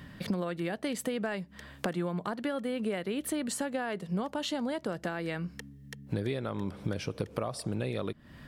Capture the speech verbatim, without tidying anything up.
tehnoloģiju attīstībai, par jomu atbildīgie rīcību sagaida no pašiem lietotājiem. Nevienam mēs šo te prasmi neielikt.